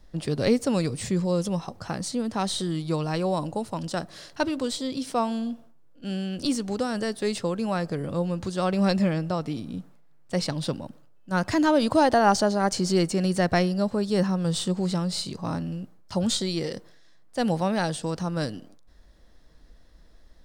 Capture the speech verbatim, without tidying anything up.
觉得诶这么有趣或者这么好看，是因为它是有来有往的攻防战，它并不是一方嗯一直不断的在追求另外一个人，而我们不知道另外一个人到底在想什么。那看他们愉快的打打杀杀，其实也建立在白银跟辉夜他们是互相喜欢，同时也在某方面来说他们